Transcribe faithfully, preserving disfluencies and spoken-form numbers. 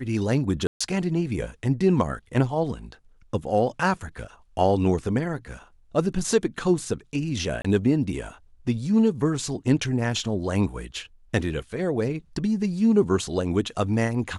language of Scandinavia and Denmark and Holland, of all Africa, all North America, of the Pacific coasts of Asia and of India, the universal international language, and in a fair way to be the universal language of mankind.